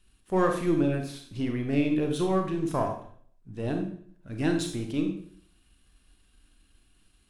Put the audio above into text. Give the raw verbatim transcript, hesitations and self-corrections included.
For a few minutes he remained absorbed in thought. Then, again speaking,